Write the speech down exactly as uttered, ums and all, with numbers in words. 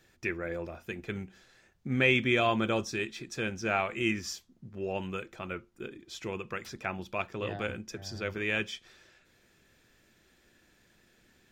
derailed, I think. And maybe Ahmedhodzic, it turns out, is one that kind of the straw that breaks the camel's back a little yeah, bit and tips yeah. us over the edge.